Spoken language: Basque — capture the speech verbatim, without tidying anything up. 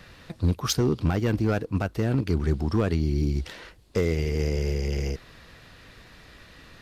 Nik uste dut maila handi batean geure buruari e,